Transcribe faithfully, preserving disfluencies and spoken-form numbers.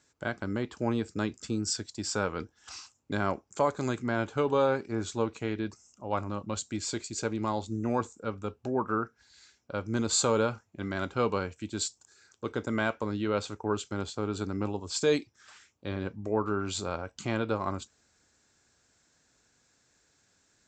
back on May twentieth, nineteen sixty-seven. Now, Falcon Lake, Manitoba is located, oh, I don't know, it must be sixty, seventy miles north of the border of Minnesota and Manitoba. If you just look at the map on the U S, of course, Minnesota is in the middle of the state, and it borders uh, Canada on a